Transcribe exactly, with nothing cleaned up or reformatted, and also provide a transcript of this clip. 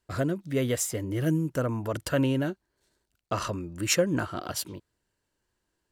धनव्ययस्य निरन्तरं वर्धनेन अहं विषण्णः अस्मि।